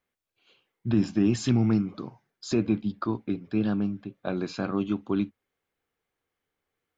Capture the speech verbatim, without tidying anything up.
Desde ese momento se dedicó enteramente al desarrollo político.